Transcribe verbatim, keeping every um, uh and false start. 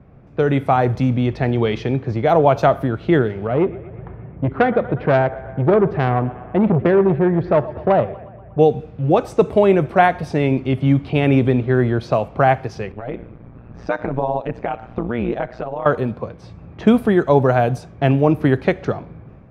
thirty-five D B attenuation, because you got to watch out for your hearing, right? You crank up the track, you go to town, and you can barely hear yourself play. Well, what's the point of practicing if you can't even hear yourself practicing, right? Second of all, it's got three X L R inputs, two for your overheads and one for your kick drum.